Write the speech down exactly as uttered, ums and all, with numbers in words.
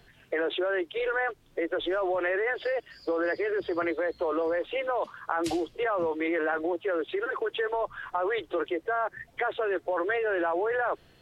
en la ciudad de Quilmes, esta ciudad bonaerense, donde la gente se manifestó. Los vecinos angustiados, Miguel, angustiados. Si no escuchemos a Víctor, que está casa de por medio de la abuela,